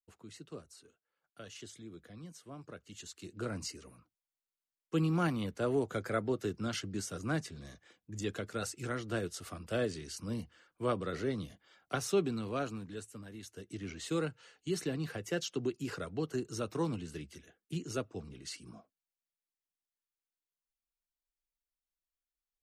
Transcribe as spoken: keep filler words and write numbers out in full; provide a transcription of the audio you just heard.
неловкую ситуацию, а счастливый конец вам практически гарантирован. Понимание того, как работает наше бессознательное, где как раз и рождаются фантазии, сны, воображение, особенно важно для сценариста и режиссера, если они хотят, чтобы их работы затронули зрителя и запомнились ему.